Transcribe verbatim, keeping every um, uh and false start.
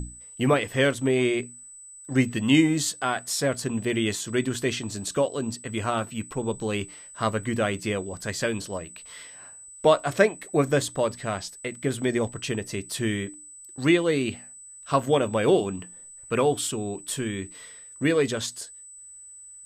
You might have heard me read the news at certain various radio stations in Scotland. If you have, you probably have a good idea what I sound like. But I think with this podcast, it gives me the opportunity to really have one of my own, but also to really just